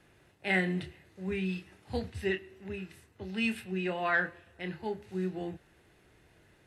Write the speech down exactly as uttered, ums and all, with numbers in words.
And we hope that we believe we are and hope we will